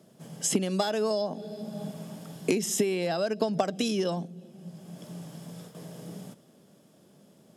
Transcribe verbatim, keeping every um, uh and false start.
Sin embargo, ese haber compartido